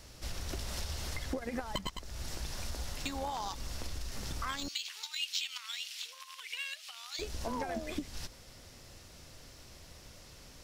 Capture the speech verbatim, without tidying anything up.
Swear to God. You are. I'm behind you, mate. You wanna go, mate? I'm gonna be